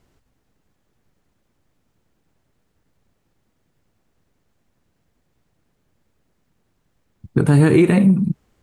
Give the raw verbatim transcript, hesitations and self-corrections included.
Tôi thấy hơi ít đấy.